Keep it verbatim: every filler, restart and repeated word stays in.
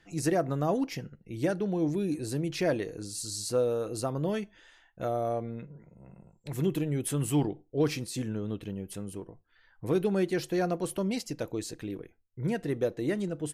изрядно научен. Я думаю, вы замечали за, за мной э, внутреннюю цензуру, очень сильную внутреннюю цензуру. Вы думаете, что я на пустом месте такой сыкливый? Нет, ребята, я не на пустом